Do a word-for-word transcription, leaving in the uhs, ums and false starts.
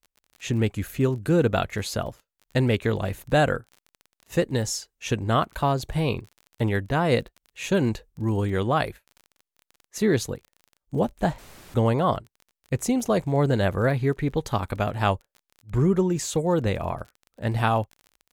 should make you feel good about yourself and make your life better. Fitness should not cause pain, and your diet shouldn't rule your life. Seriously, what the heck is going on? It seems like more than ever I hear people talk about how brutally sore they are and how